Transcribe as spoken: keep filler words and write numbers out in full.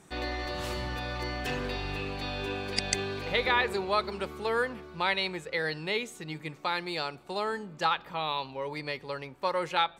Hey guys, and welcome to Phlearn. My name is Aaron Nace, and you can find me on Phlearn dot com, where we make learning Photoshop